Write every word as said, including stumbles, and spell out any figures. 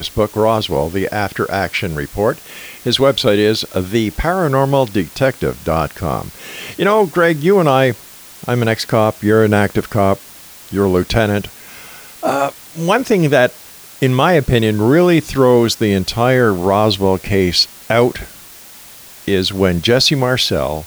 His book, Roswell, The After Action Report. His website is the paranormal detective dot com. You know, Greg, you and I, I'm an ex-cop, you're an active cop, you're a lieutenant. Uh, one thing that, in my opinion, really throws the entire Roswell case out is when Jesse Marcel